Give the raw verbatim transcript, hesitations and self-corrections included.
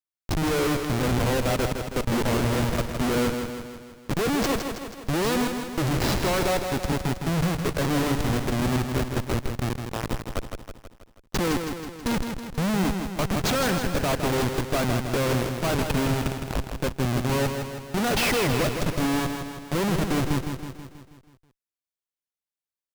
P A, you know all about it, W R E M, P A. What is it? One is a startup that's making it easy for everyone to make a meaningful difference. So if you are concerned about the way the climate is climate change affecting the world, you're not sure what to do, when to do